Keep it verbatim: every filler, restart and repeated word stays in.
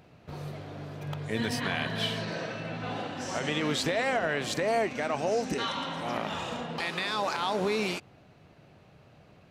in the snatch. I mean, it was there, it was there, you gotta hold it. Uh. And now Al Wei